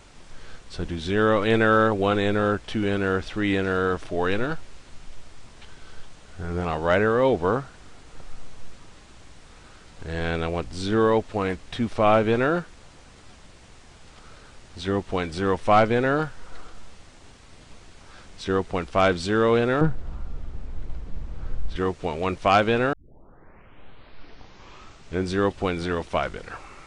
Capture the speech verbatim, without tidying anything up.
So do zero enter, one enter, two enter, three enter, four enter. And then I'll write her over. And I want zero point two five enter, zero point zero five enter, zero point five zero enter, zero point one five enter, and zero point zero five enter.